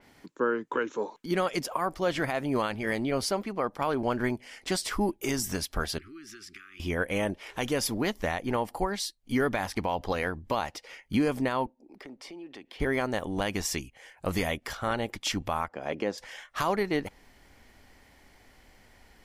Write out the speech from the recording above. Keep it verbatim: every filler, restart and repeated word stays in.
Very grateful. You know, it's our pleasure having you on here. And, you know, some people are probably wondering just who is this person? Who is this guy here? And I guess with that, you know, of course, you're a basketball player, but you have now continued to carry on that legacy of the iconic Chewbacca. I guess, how did it